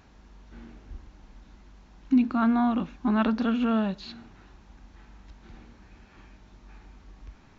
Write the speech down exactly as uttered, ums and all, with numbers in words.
никоноров она раздражается